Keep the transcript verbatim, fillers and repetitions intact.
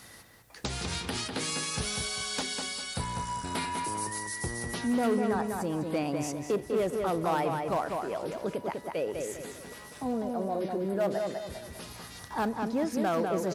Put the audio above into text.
No, you're not seeing things. It is alive, Garfield. Look at that face. Only a mom could love it. Um, Gizmo is a